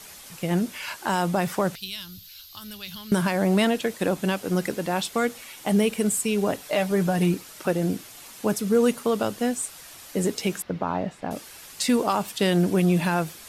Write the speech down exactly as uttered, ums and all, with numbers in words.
again, uh, by four p.m. On the way home, the hiring manager could open up and look at the dashboard, and they can see what everybody put in. What's really cool about this is it takes the bias out. Too often when you have